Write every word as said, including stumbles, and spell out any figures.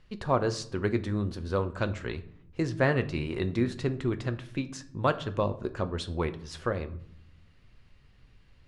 He taught us the rigadoons of his own country. His vanity induced him to attempt feats much above the cumbersome weight of his frame.